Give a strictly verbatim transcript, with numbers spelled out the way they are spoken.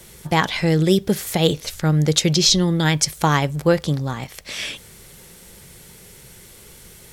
about her leap of faith from the traditional nine to five working life